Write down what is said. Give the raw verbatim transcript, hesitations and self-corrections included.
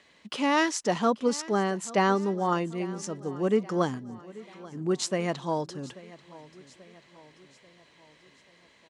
Cast a helpless glance down the windings of the wooded glen in which they had halted.